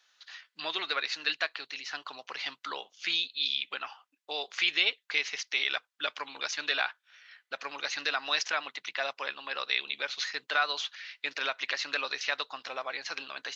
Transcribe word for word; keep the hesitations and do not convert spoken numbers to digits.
módulos de variación delta que utilizan como por ejemplo phi y bueno o phi d, que es este la, la promulgación de la la promulgación de la muestra multiplicada por el número de universos centrados entre la aplicación de lo deseado contra la varianza del noventa y